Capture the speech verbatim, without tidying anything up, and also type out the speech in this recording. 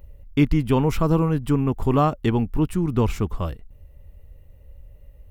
এটি জনসাধারণের জন্য খোলা এবং প্রচুর দর্শক হয়।